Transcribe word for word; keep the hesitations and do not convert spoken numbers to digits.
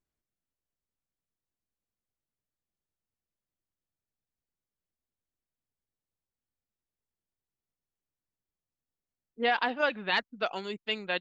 Yeah, I feel like that's the only thing that